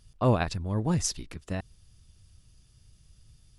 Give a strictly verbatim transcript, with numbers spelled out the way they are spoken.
Oh, Atamor, why speak of that?